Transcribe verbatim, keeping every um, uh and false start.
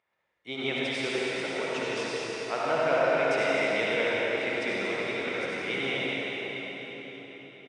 И нефть все-таки закончилась. Однако открытие недра эффективного гидроразделения